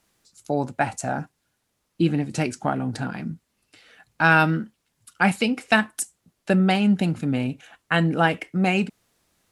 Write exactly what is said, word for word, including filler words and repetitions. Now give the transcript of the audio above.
for the better, even if it takes quite a long time. Um, I think that the main thing for me, and like maybe